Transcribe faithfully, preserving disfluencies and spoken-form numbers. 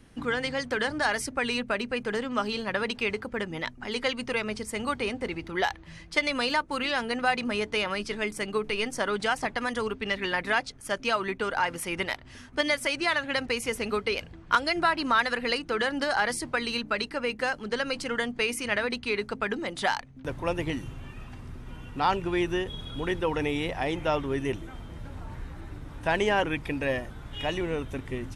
குழந்தைகள் தொடர்ந்து அரசு பள்ளியில் படிப்பை தொடரும் வகையில் நடவடிக்கை எடுக்கப்படும் என பள்ளிக்கல்வித்துறை அமைச்சர் செங்கோட்டையன் தெரிவித்துள்ளார். சென்னை மயிலாப்பூரில் அங்கன்வாடி மையத்தை அமைச்சர்கள் செங்கோட்டையன், சரோஜா, சட்டமன்ற உறுப்பினர்கள் நடராஜ், சத்யா உள்ளிட்டோர் ஆய்வு செய்தனர். பின்னர் செய்தியாளர்களிடம் பேசிய செங்கோட்டையன், அங்கன்வாடி மாணவர்களை தொடர்ந்து அரசு பள்ளியில் படிக்க வைக்க முதலமைச்சருடன் பேசி நடவடிக்கை எடுக்கப்படும் என்றார். இந்த குழந்தைகள் நான்கு வயது முடிந்தவுடனேயே ஐந்தாவது வயதில் தனியார் இருக்கின்ற கல்வி நிறுவனத்திற்கு